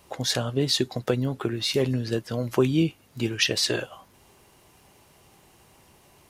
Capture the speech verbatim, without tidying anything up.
Conserver ce compagnon que le ciel nous a envoyé, dit le chasseur.